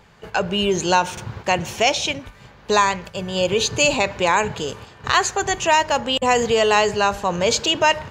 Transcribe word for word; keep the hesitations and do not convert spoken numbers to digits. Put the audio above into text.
Abir's love confession plan in Ye Rishte Hai Pyar Ke. As per the track, Abir has realized love for Mishti, but